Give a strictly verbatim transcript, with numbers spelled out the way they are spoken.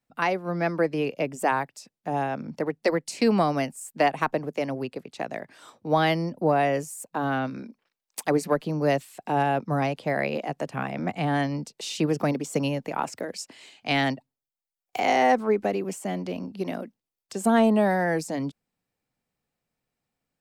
I remember the exact, um, there were there were two moments that happened within a week of each other. One was um, I was working with uh, Mariah Carey at the time, and she was going to be singing at the Oscars. And everybody was sending, you know, designers and